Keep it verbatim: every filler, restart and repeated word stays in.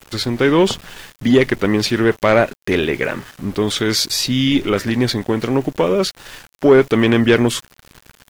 sesenta y dos, vía que también sirve para Telegram. Entonces, si las líneas se encuentran ocupadas, puede también enviarnos